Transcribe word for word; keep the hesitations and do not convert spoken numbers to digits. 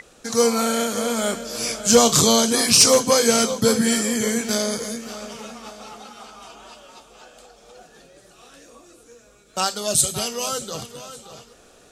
جا خالیشو باید ببینه. بنده وسطن راه انداخت